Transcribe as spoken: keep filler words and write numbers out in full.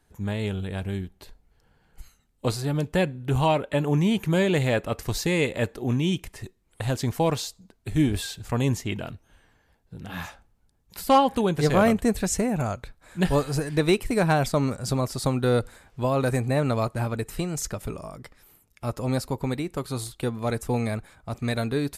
ett mail är ut. Och så säger jag, men Ted, du har en unik möjlighet att få se ett unikt Helsingfors hus från insidan. Nej, totalt ointresserad. Jag var inte intresserad. Och det viktiga här som, som, alltså, som du valde att inte nämna var att det här var ditt finska förlag. Att om jag skulle komma dit också så skulle jag vara tvungen att medan du